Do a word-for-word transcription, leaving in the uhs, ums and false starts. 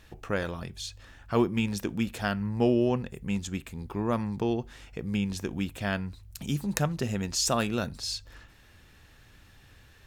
prayer lives. How it means that we can mourn, it means we can grumble, it means that we can even come to him in silence.